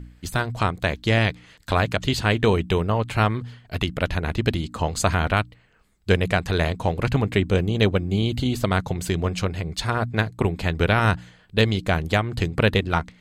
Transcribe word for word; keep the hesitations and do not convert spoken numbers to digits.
สร้างความแตกแยกคล้ายกับที่ใช้โดยโดนัลด์ทรัมป์อดีตประธานาธิบดีของสหรัฐโดยในการแถลงของรัฐมนตรีเบอร์นีในวันนี้ที่สมาคมสื่อมวลชนแห่งชาติณกรุงแคนเบอราได้มีการย้ำถึงประเด็นหลัก